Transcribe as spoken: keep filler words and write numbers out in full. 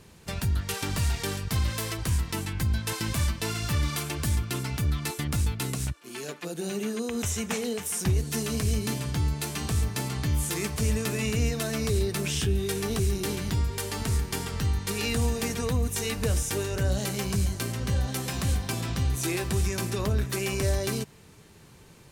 Я подарю тебе цветы, цветы любви моей души, и уведу тебя в свой рай, где будем только я и